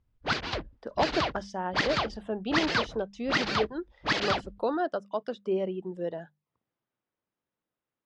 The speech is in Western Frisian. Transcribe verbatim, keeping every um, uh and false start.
De otterpassaazje is in ferbining tusken natuergebieten en moat foarkomme dat otters dearriden wurde.